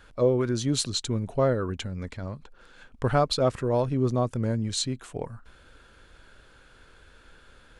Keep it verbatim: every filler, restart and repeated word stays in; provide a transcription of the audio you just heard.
"Oh, it is useless to inquire," returned the Count. "Perhaps, after all, he was not the man you seek for."